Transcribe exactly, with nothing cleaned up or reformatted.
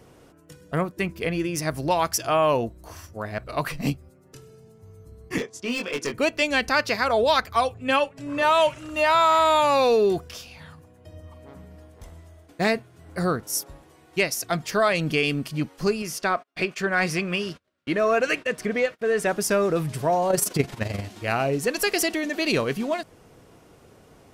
I don't think any of these have locks. Oh, crap. Okay. Steve, it's a good thing I taught you how to walk. Oh, no, no, no. That hurts. Yes, I'm trying, game. Can you please stop patronizing me? You know what? I think that's going to be it for this episode of Draw a Stickman, guys. And it's like I said during the video, if you want to